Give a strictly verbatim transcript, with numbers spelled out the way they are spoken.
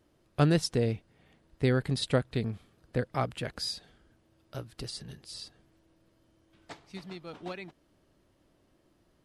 On this day, they were constructing their objects of dissonance. Excuse me, but what in...